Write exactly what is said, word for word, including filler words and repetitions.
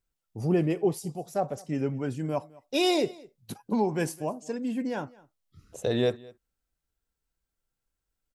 Vous l'aimez aussi pour ça, parce qu'il est de mauvaise humeur et de mauvaise foi. C'est l'ami Julien. Salut à